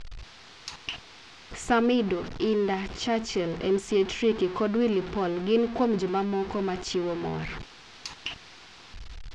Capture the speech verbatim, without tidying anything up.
Samidoh, Indah, Churchill, M C A Tricky kod Willy Paul gin kuom jomamoko machiwo mor.